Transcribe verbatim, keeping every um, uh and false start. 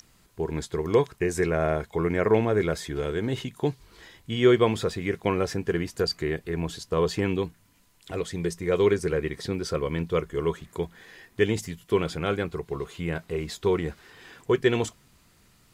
por nuestro blog desde la Colonia Roma de la Ciudad de México. Y hoy vamos a seguir con las entrevistas que hemos estado haciendo a los investigadores de la Dirección de Salvamento Arqueológico del Instituto Nacional de Antropología e Historia. Hoy tenemos